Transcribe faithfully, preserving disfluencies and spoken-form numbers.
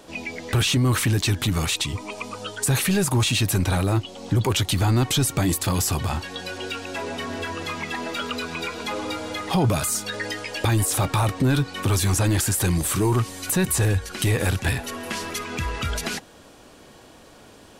Prosimy o chwilę cierpliwości. Za chwilę zgłosi się centrala lub oczekiwana przez Państwa osoba. Hobas. Państwa partner w rozwiązaniach systemów R U R C C G R P.